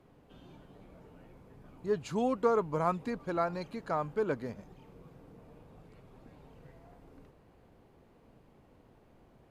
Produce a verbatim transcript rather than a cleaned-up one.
ये झूठ और भ्रांति फैलाने के काम पे लगे हैं।